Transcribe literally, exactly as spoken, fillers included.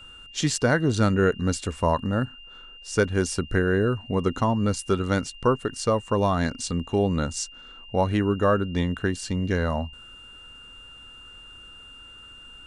"She staggers under it, Mister Faulkner," said his superior, with a calmness that evinced perfect self-reliance and coolness, while he regarded the increasing gale.